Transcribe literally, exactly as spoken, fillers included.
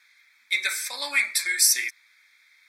In the following two seasons,